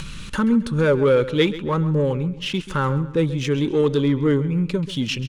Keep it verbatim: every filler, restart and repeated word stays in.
Coming to her work late one morning, she found the usually orderly room in confusion.